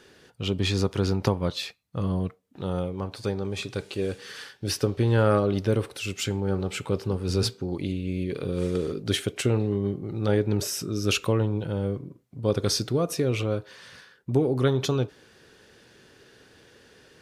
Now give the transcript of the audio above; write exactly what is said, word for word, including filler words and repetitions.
żeby się zaprezentować. O, mam tutaj na myśli takie wystąpienia liderów, którzy przejmują na przykład nowy zespół i doświadczyłem na jednym z, ze szkoleń, była taka sytuacja, że było ograniczone